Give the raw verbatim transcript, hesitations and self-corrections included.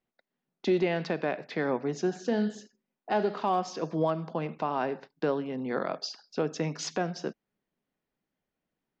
due to antibacterial resistance at a cost of one point five billion euros. So it's expensive.